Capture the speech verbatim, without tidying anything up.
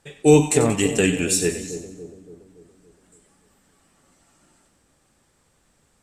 Aucun détail de sa vie.